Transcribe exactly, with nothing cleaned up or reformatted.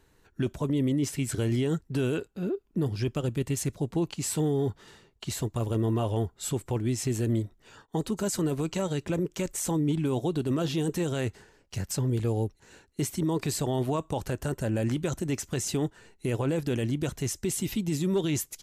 le premier ministre israélien de... Euh, non, je vais pas répéter ses propos qui sont... qui sont pas vraiment marrants, sauf pour lui et ses amis. En tout cas, son avocat réclame quatre cent mille euros de dommages et intérêts. quatre cent mille euros. Estimant que ce renvoi porte atteinte à la liberté d'expression et relève de la liberté spécifique des humoristes,